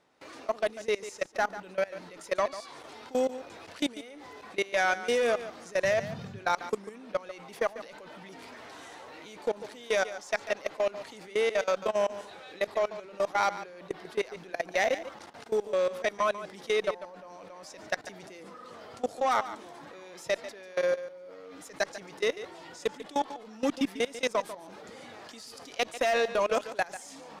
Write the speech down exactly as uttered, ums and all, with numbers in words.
organisé cette table de Noël d'excellence pour primer les euh, meilleurs élèves de la commune dans les différentes écoles publiques, y compris euh, certaines écoles privées, euh, dont l'école de l'honorable député Abdoulaye Ndiaye, pour euh, vraiment l'impliquer dans, dans, dans cette activité. Pourquoi euh, cette, euh, cette activité? C'est plutôt pour motiver ces enfants qui, qui excellent dans leur classe,